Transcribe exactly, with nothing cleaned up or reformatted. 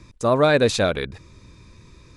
"It's all right," I shouted.